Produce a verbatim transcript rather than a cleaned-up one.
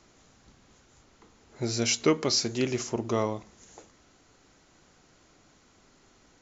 за что посадили фургала